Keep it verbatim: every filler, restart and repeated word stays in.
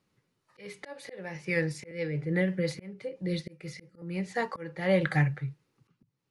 Esta observación se debe tener presente desde que se comienza a cortar el carpe.